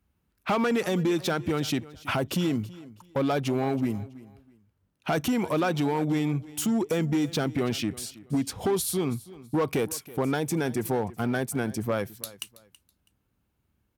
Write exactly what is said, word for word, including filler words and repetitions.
How many N B A championships Hakeem Olajuwon win? Hakeem Olajuwon win two N B A championships with Houston Rockets for nineteen ninety-four and nineteen ninety-five.